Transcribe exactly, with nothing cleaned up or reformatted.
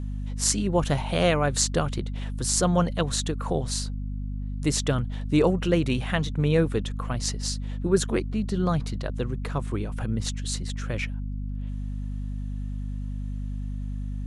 See what a hare I've started for someone else to course." This done, the old lady handed me over to Chrysis, who was greatly delighted at the recovery of her mistress's treasure.